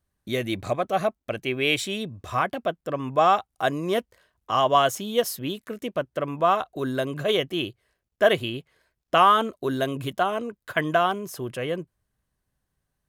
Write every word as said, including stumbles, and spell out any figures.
यदि भवतः प्रतिवेशी भाटपत्रं वा अन्यत् आवासीयस्वीकृतिपत्रं वा उल्लङ्घयति तर्हि तान् उल्लङ्घितान् खण्डान् सूचयन्तु।